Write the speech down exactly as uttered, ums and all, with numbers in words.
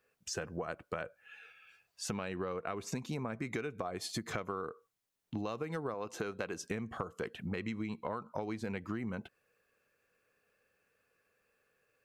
said what, but somebody wrote, I was thinking it might be good advice to cover loving a relative that is imperfect. Maybe we aren't always in agreement,